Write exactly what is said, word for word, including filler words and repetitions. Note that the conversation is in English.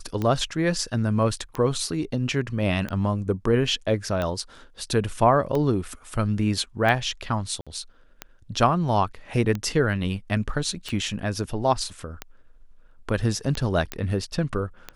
illustrious and the most grossly injured man among the British exiles, stood far aloof from these rash counsels. John Locke hated tyranny and persecution as a philosopher, but his intellect and his temper